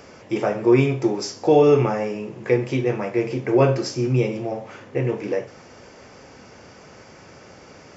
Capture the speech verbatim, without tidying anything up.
if I'm going to scold my grandkid then my grandkid don't want to see me anymore then will be like